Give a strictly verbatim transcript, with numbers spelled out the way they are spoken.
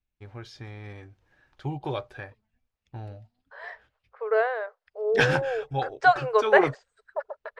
훨씬 좋을 것 같아. 어. 그래. 오, 뭐 극적인 건데? 극적으로